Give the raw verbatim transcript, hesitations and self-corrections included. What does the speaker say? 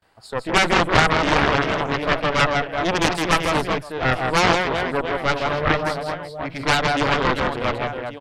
So if you guys are property or even if you want to flow your professional rights, you can grab the other